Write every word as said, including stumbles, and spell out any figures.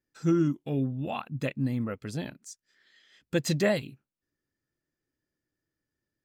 who or what that name represents. But today,